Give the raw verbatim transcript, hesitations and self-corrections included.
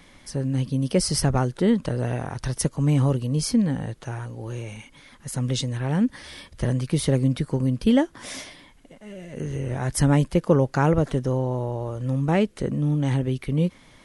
Nahikinik ez zabaltu, eta atratzeko mehen hor genizun, eta goe Asamble Generalan, eta handik uzera guntuko guntila, atzamaiteko lokal bat edo nunbait, nun ehalbeikunik,